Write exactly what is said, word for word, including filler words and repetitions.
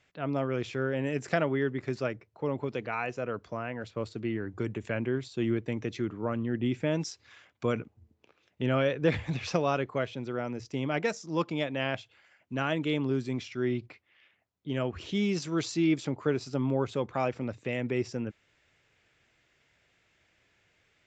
I'm not really sure. And it's kind of weird because, like, quote unquote, the guys that are playing are supposed to be your good defenders. So you would think that you would run your defense. But, you know, it, there, there's a lot of questions around this team. I guess looking at Nash, nine game losing streak, you know, he's received some criticism more so probably from the fan base than the